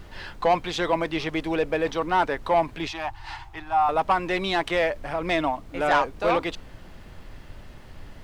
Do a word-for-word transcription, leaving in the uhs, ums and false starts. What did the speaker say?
Complice, come dicevi tu, le belle giornate, complice la, la pandemia che almeno esatto. la, quello che